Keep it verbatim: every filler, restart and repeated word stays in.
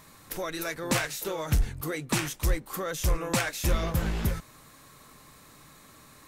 Party like a rock star. Grey Goose, grape crush on the rocks, y'all.